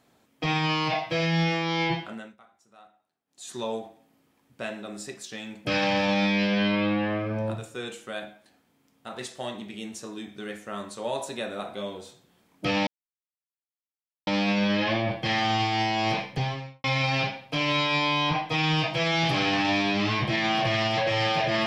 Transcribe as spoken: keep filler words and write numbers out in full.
and then back to that slow bend on the sixth string at the third fret. At this point you begin to loop the riff round, so all together that goes.